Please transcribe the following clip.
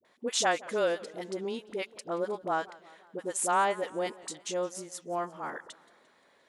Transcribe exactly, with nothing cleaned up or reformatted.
Wish I could, and Demi picked a little bud with a sigh that went to Josie's warm heart.